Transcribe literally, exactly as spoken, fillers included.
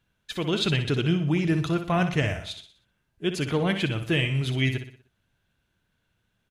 Thanks for listening to the new Weed and Cliff podcast. It's a collection of things we...